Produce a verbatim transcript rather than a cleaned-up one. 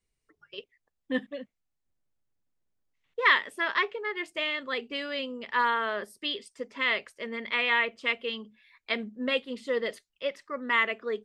Yeah, so I can understand like doing uh speech to text and then A I checking and making sure that it's grammatically